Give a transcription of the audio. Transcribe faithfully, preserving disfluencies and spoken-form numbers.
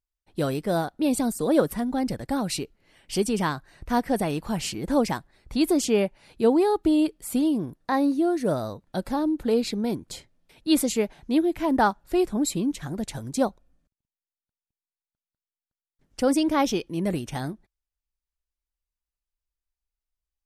有一个面向所有参观者的告示，实际上它刻在一块石头上，题字是 You will be seeing unusual accomplishment， 意思是您会看到非同寻常的成就。重新开始您的旅程。